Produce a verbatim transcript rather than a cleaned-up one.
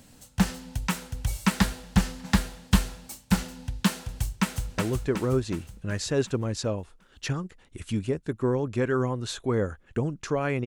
I looked at Rosie and I says to myself, Chunk, if you get the girl, get her on the square. Don't try and